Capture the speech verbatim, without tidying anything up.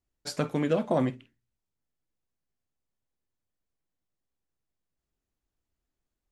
da comida ela come.